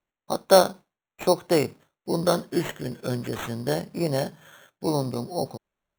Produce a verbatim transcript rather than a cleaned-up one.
Hatta çok değil, bundan üç gün öncesinde yine bulunduğum okul